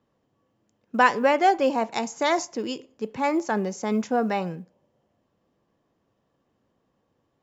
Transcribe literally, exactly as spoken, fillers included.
but whether they have access to it depends on the central bank